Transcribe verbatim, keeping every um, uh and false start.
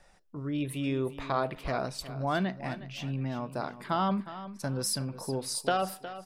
review podcast one at gmail dot com. Send us some cool stuff.